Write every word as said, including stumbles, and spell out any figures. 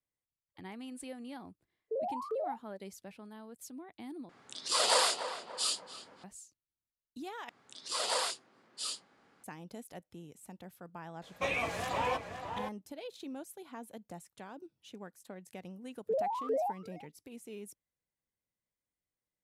And I'm Ainsley O'Neill. We continue our holiday special now with some more animals. Yeah. Scientist at the Center for Biological and today she mostly has a desk job. She works towards getting legal protections for endangered species.